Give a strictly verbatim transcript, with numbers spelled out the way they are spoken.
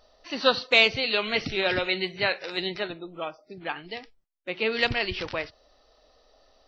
Si sospesi, li ho messi io all'evidenziato più grosso, più grande, perché William Ray dice questo.